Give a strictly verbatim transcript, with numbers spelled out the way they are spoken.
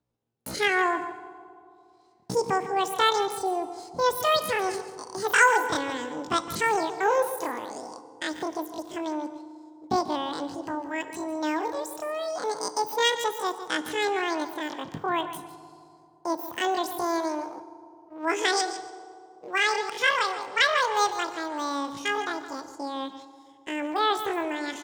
how people who are starting to, you know, storytelling has always been around, but telling your own story, I think, is becoming bigger, and people want to know their story. And it, it's not just a, a timeline, it's not a report, it's understanding why, why, how do I, why do I live like I live, how did I get here, um, where are some of my aha